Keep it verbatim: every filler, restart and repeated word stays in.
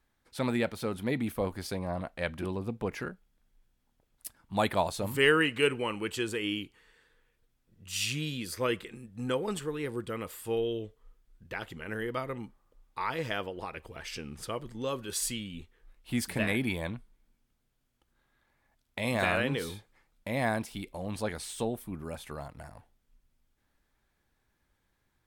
Some of the episodes may be focusing on Abdullah the Butcher, Mike Awesome. Very good one, which is a, geez, like, no one's really ever done a full documentary about him. I have a lot of questions, so I would love to see. He's Canadian. That. And, that I knew. And he owns, like, a soul food restaurant now.